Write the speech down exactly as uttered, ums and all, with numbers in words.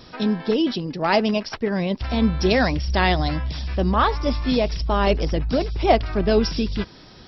engaging driving experience, and daring styling, the Mazda C X five is a good pick for those seeking